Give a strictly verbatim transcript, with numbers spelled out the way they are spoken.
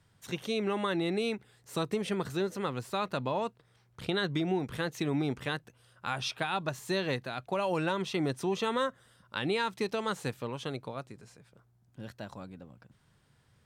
צחיקים, לא מעניינים, סרטים שמחזירים עצמם, אבל שר הטבעות, מבחינת בימוי, מבחינת צילומים, מבחינת ההשקעה בסרט, כל העולם שהם יצרו שם, אני אהבתי יותר מהספר, לא שאני קוראתי את הספר. איך אתה יכול להגיד דבר כזה?